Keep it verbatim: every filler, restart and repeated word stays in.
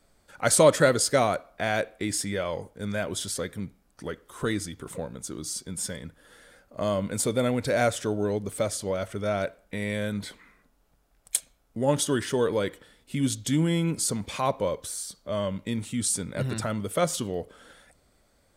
I saw Travis Scott at A C L, and that was just like like crazy performance. It was insane. Um, and so then I went to Astroworld, the festival after that, and long story short, like he was doing some pop-ups um, in Houston at mm-hmm. the time of the festival,